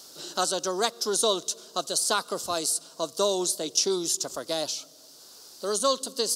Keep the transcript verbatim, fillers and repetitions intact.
as a direct result of the sacrifice of those they choose to forget. The result of this